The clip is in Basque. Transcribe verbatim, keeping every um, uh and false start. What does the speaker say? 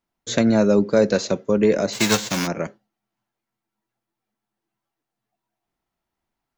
Usaina dauka eta zapore azido samarra.